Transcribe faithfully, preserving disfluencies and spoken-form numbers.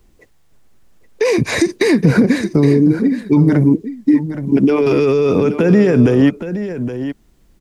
उम्र उम्र मतलब होता नहीं है, दही,